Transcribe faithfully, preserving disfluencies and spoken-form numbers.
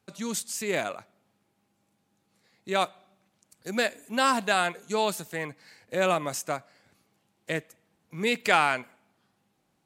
just siellä. Ja me nähdään Joosefin elämästä, että mikään